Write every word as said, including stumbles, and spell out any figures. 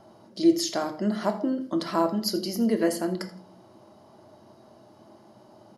Gliedstaaten hatten und haben zu diesen Gewässern